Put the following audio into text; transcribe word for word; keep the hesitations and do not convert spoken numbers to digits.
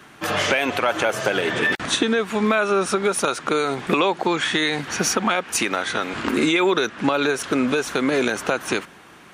pentru această lege. Cine fumează să găsească locul și să se mai abțină așa. E urât, mai ales când vezi femeile în stație